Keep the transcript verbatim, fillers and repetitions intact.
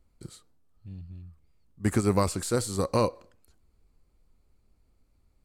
Mm-hmm. Because if our successes are up,